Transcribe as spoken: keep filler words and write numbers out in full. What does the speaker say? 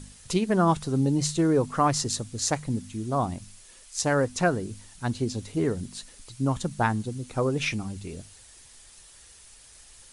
But even after the ministerial crisis of the second of July, Tsereteli and his adherents did not abandon the coalition idea.